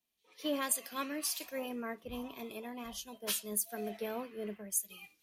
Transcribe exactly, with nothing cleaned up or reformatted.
He has a Commerce degree in Marketing and International Business from McGill University.